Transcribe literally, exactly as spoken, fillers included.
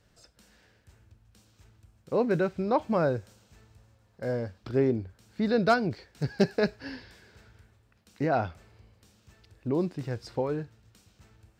Oh, wir dürfen nochmal äh, drehen. Vielen Dank. Ja, lohnt sich jetzt voll.